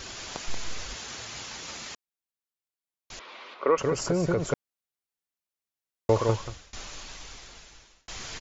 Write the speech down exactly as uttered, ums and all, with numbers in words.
Крошка сын, как кроха.